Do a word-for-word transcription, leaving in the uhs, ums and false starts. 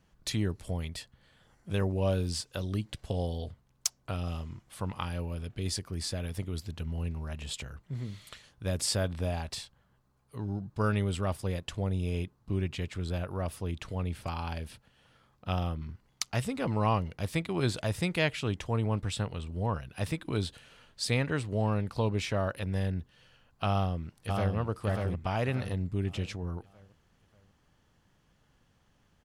to your point, there was a leaked poll um, from Iowa that basically said, I think it was the Des Moines Register, mm-hmm. that said that Bernie was roughly at twenty-eight, Buttigieg was at roughly twenty-five. Um, I think I'm wrong. I think it was, I think actually twenty-one percent was Warren. I think it was Sanders, Warren, Klobuchar, and then, um, if um, I remember correctly, Biden and Buttigieg were